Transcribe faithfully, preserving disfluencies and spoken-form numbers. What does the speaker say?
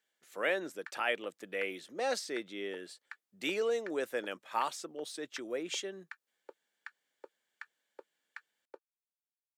Friends, the title of today's message is Dealing with an Impossible Situation.